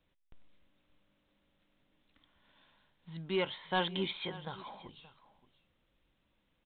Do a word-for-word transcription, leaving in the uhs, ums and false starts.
сбер сожги все нахуй